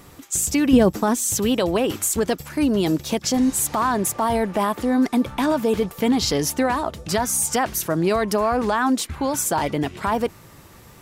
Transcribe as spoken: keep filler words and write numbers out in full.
Studio Plus Suite awaits with a premium kitchen, spa-inspired bathroom, and elevated finishes throughout. Just steps from your door, lounge poolside in a private